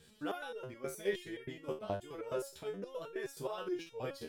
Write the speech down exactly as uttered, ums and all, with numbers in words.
ઉનાળાના દિવસે શેરડીનો તાજો રસ ઠંડો અને સ્વાદિષ્ટ હોય છે.